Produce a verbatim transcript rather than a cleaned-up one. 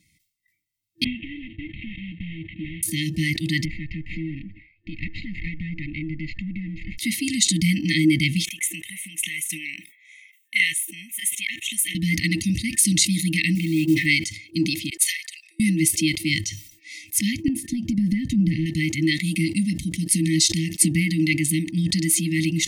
Egal ob Bachelorarbeit, Masterarbeit oder Dissertation, die Abschlussarbeit am Ende des Studiums ist für viele Studenten eine der wichtigsten Prüfungsleistungen. Erstens ist die Abschlussarbeit eine komplexe und schwierige Angelegenheit, in die viel Zeit und Mühe investiert wird. Zweitens trägt die Bewertung der Arbeit in der Regel überproportional stark zur Bildung der Gesamtnote des jeweiligen